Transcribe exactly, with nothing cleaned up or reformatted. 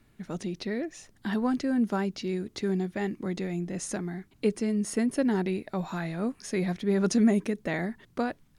Wonderful teachers. I want to invite you to an event we're doing this summer. It's in Cincinnati, Ohio, so you have to be able to make it there. But